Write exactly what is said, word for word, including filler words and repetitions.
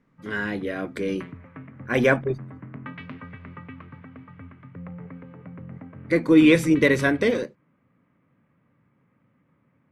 Ah, ya, ok. Ah, ya, pues. ¿Qué cu- y es interesante?